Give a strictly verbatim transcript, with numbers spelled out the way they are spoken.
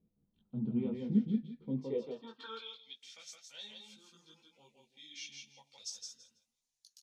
Andreas Schmidt Konzert mit fast allen führenden europäischen Orchestern.